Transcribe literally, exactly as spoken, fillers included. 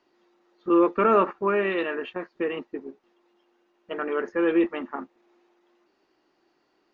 Su doctorado fue en el Shakespeare Institute, en la Universidad de Birmingham.